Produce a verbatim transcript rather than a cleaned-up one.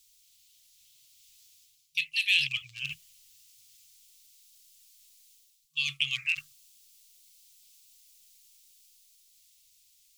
कितने प्याज काटना है और टमाटर